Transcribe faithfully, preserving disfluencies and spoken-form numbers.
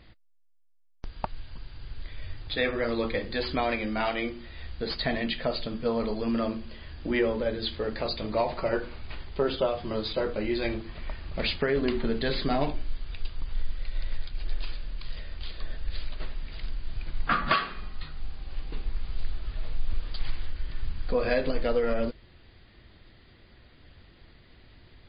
Today we're going to look at dismounting and mounting this ten inch custom billet aluminum wheel that is for a custom golf cart. First off, I'm going to start by using our spray lube for the dismount. Go ahead like other